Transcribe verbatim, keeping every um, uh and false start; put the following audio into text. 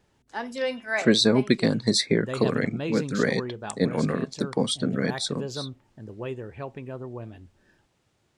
I'm doing great. Frizzell began his hair they coloring with red in honor of the Boston Red Sox. And the way they're helping other women.